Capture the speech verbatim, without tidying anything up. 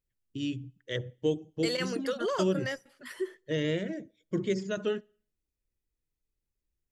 E é pou, Ele é muito pouquíssimos louco, né? atores. É, porque esses atores